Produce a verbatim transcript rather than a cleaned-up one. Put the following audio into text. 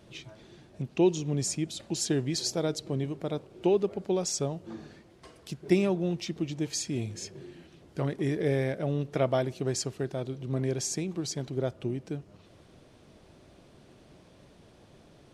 Em todos os municípios, o serviço estará disponível para toda a população que tem algum tipo de deficiência. Então, é, é um trabalho que vai ser ofertado de maneira cem por cento gratuita.